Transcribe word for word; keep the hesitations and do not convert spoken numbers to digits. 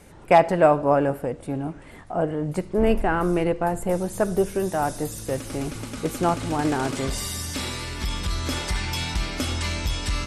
Catalogue all of it, you know. और जितने काम मेरे पास है वो सब डिफरेंट आर्टिस्ट करते हैं, इट्स नॉट वन आर्टिस्ट।